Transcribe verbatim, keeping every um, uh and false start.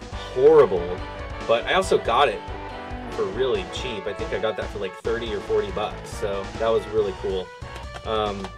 horrible, but I also got it for really cheap. I think I got that for like thirty or forty bucks, so that was really cool. Um,